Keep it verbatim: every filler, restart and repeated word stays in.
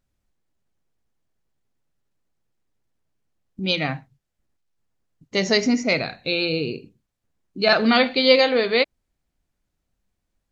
Mira, te soy sincera. Eh, ya una vez que llega el bebé,